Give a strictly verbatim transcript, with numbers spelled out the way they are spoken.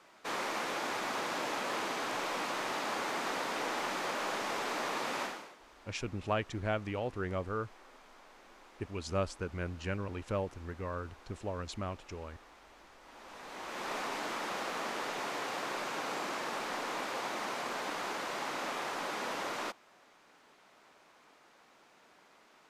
I shouldn't like to have the altering of her. It was thus that men generally felt in regard to Florence Mountjoy.